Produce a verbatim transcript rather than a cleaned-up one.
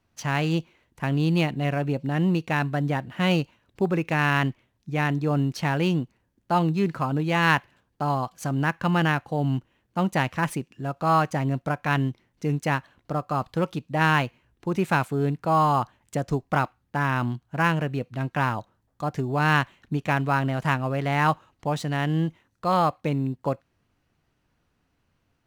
ใช้ทางนี้เนี่ยในระเบียบนั้นมีการบัญญัติให้ผู้บริการยานยนต์แชร์ลิงต้องยื่นขออนุญาตต่อสำนักคมนาคมต้องจ่ายค่าสิทธิ์แล้วก็จ่ายเงินประกันจึงจะประกอบธุรกิจได้ผู้ที่ฝ่าฝืนก็จะถูกปรับตามร่างระเบียบดังกล่าวก็ถือว่ามีการวางแนวทางเอาไว้แล้วเพราะฉะนั้นก็เป็นกฎ